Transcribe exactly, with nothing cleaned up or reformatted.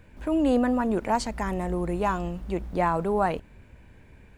พรุ่งนี้มันวันหยุดราชการนารูหรือยังหยุดยาวด้วย